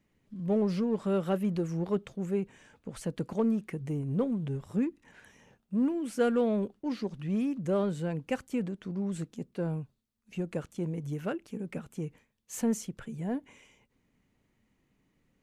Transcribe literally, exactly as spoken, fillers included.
Bonjour, ravi de vous retrouver pour cette chronique des noms de rues. Nous allons aujourd'hui dans un quartier de Toulouse qui est un vieux quartier médiéval, qui est le quartier Saint-Cyprien.